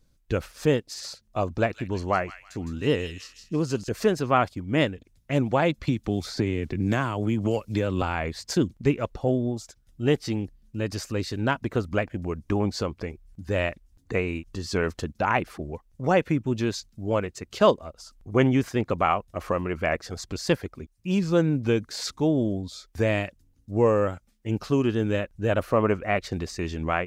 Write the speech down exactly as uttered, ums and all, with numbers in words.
defense of Black people's right to live. It was a defense of our humanity. And white people said, now we want their lives too. They opposed lynching legislation, not because Black people were doing something that they deserved to die for. White people just wanted to kill us. When you think about affirmative action specifically, even the schools that were included in that, that affirmative action decision, right?